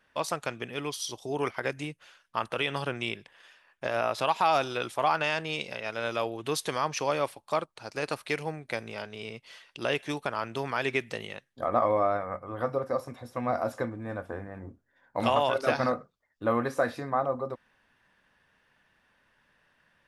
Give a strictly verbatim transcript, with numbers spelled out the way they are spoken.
اصلا كان بينقلوا الصخور والحاجات دي عن طريق نهر النيل. آه، صراحة الفراعنة يعني يعني لو دوست معاهم شوية وفكرت هتلاقي تفكيرهم كان يعني الاي كيو كان عندهم عالي جدا يعني. يعني لا هو لغايه دلوقتي اصلا تحس ان هم اذكى مننا، فاهم يعني. هم حرفيا اه لو تلاقي. كانوا، لو لسه عايشين معانا وجودة